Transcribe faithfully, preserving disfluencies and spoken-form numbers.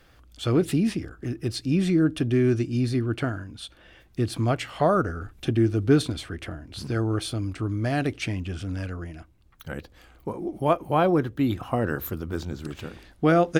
So it's easier. It's easier to do the easy returns. It's much harder to do the business returns. There were some dramatic changes in that arena. Right. Why would it be harder for the business return? Well,